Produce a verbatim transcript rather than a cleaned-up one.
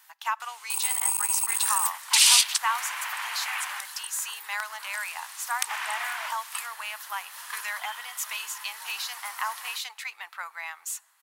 the Capital Region and Bracebridge Hall have helped thousands of patients in the D C, Maryland area start a better, healthier way of life through their evidence-based inpatient and outpatient treatment programs.